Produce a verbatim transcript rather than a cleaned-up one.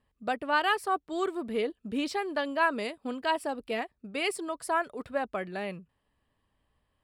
बँटवारासँ पूर्व भेल भीषण दङ्गामे हुनकासभकेँ बेस नोकसान उठबय पड़लनि।